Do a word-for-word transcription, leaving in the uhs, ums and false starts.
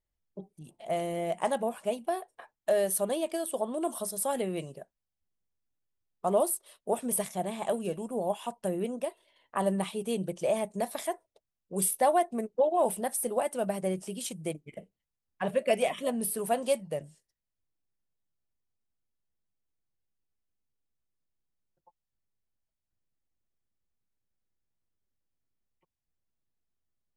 بصي، آه انا بروح جايبه آه صينيه كده صغنونه مخصصاها للرنجه. خلاص، واروح مسخناها قوي يا لولو، واروح حاطه الرنجه على الناحيتين، بتلاقيها اتنفخت واستوت من جوه، وفي نفس الوقت ما بهدلتلكيش الدنيا ده. على فكره دي احلى من السلوفان جدا.